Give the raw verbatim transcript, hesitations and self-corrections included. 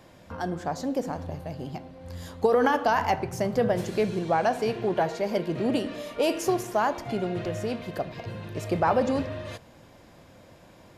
अनुशासन के साथ रह रही हैं। कोरोना का एपिक सेंटर बन चुके भीलवाड़ा से कोटा शहर की दूरी एक सौ साठ किलोमीटर से भी कम है। इसके बावजूद